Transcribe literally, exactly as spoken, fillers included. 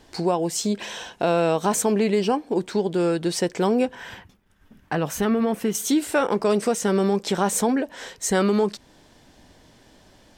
pouvoir aussi euh, rassembler les gens autour de, de cette langue. Alors c'est un moment festif, encore une fois c'est un moment qui rassemble, c'est un moment qui